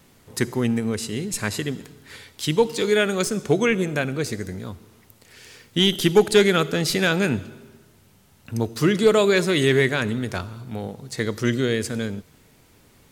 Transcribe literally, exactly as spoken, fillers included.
듣고 있는 것이 사실입니다. 기복적이라는 것은 복을 빈다는 것이거든요. 이 기복적인 어떤 신앙은 뭐 불교라고 해서 예외가 아닙니다. 뭐 제가 불교에서는